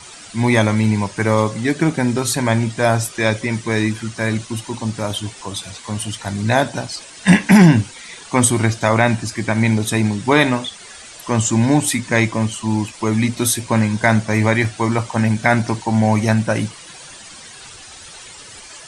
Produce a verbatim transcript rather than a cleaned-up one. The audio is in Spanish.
muy a lo mínimo, pero yo creo que en dos semanitas te da tiempo de disfrutar el Cusco con todas sus cosas, con sus caminatas, con sus restaurantes, que también los hay muy buenos, con su música y con sus pueblitos con encanto. Hay varios pueblos con encanto como Ollantay.